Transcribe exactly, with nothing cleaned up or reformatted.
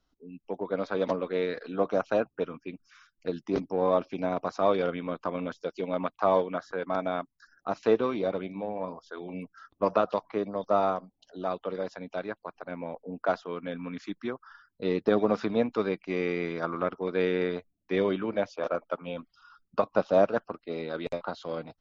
un poco que no sabíamos lo que lo que hacer, pero en fin, el tiempo al final ha pasado y ahora mismo estamos en una situación, hemos estado una semana a cero y ahora mismo, según los datos que nos da las autoridades sanitarias, pues tenemos un caso en el municipio. Eh, tengo conocimiento de que a lo largo de, de hoy lunes se harán también dos P C Rs porque había casos en